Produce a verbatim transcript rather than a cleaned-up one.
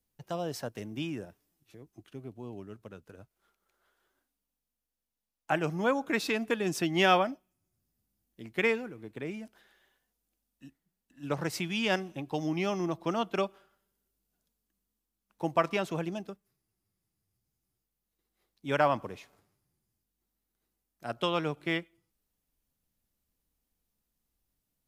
Estaba desatendida. Yo creo que puedo volver para atrás. A los nuevos creyentes le enseñaban el credo, lo que creían, los recibían en comunión unos con otros, compartían sus alimentos y oraban por ellos. A todos los que